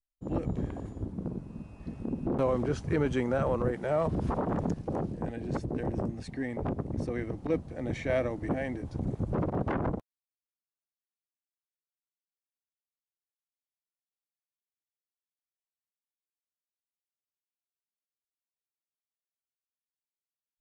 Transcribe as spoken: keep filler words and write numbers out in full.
blip. So I'm just imaging that one right now, and it just, there it is on the screen. So we have a blip and a shadow behind it.